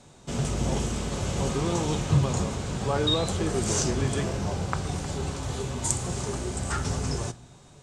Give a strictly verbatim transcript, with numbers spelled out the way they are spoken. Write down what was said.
Adını unuttum ben de. Uzaylılar şey dedi, gelecek.